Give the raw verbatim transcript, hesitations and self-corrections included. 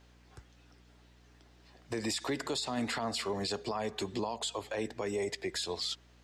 The discrete cosine transform is applied to blocks of eight by eight pixels.